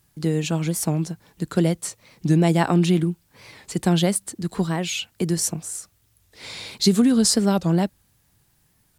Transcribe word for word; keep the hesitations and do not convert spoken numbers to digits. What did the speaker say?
de George Sand, de Colette, de Maya Angelou. C'est un geste de courage et de sens. J'ai voulu recevoir dans la